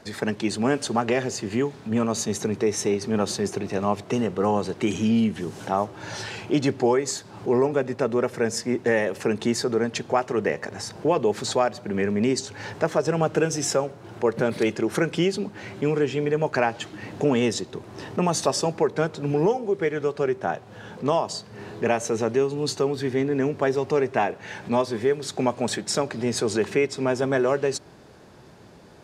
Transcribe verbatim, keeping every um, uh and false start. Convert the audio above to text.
de franquismo antes, uma guerra civil, mil novecentos e trinta e seis, mil novecentos e trinta e nove, tenebrosa, terrível, tal. E depois, a longa ditadura franquista durante quatro décadas. O Adolfo Suárez, primeiro-ministro, está fazendo uma transição, portanto, entre o franquismo e um regime democrático, com êxito. Numa situação, portanto, num longo período autoritário. Nós, graças a Deus, não estamos vivendo em nenhum país autoritário. Nós vivemos com uma Constituição que tem seus defeitos, mas a melhor da história.